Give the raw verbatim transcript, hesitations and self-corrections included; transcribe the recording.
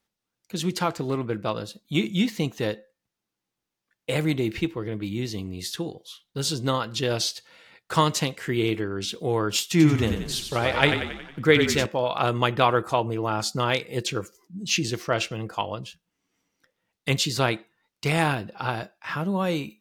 because we talked a little bit about this, you, you think that everyday people are going to be using these tools. This is not just content creators or students, students right? right? I, I, a great example, uh, my daughter called me last night. It's her, she's a freshman in college. And she's like, Dad, uh, how do I